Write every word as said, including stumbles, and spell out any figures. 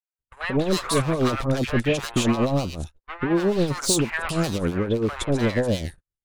The monster hung upon a projection in the lava. We were in a sort of cavern where there was plenty of air.